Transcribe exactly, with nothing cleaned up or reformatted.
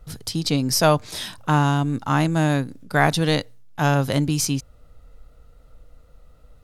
teaching. So um, I'm a graduate of N B C